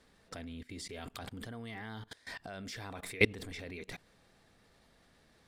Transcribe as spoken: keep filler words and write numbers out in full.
تقني في سياقات متنوعة، شارك في عدة مشاريع